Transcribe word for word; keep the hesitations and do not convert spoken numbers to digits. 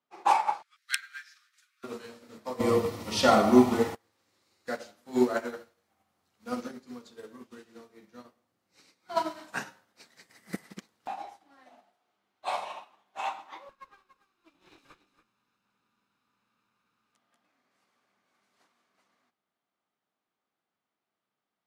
A shot of Ruger. Got your food right there. Don't drink too much of that Ruger, you don't get drunk.